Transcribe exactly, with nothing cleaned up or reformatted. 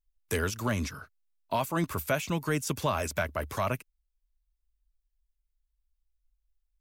there's Grainger, offering professional-grade supplies backed by product